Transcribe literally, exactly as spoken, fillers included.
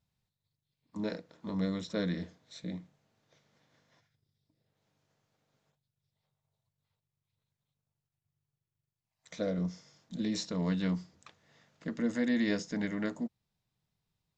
No, no me gustaría, sí. Claro. Listo, voy yo. ¿Qué preferirías tener una